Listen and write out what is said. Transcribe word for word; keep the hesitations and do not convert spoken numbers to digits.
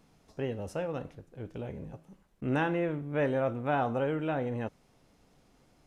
sprida sig ordentligt ut i lägenheten. När ni väljer att vädra ur lägenheten